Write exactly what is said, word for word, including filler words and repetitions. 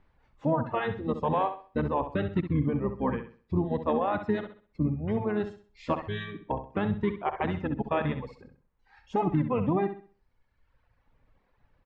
Four times in the Salah that is authentically been reported through mutawatir, through numerous sahih, authentic ahadith in Bukhari and Muslim. Some people do it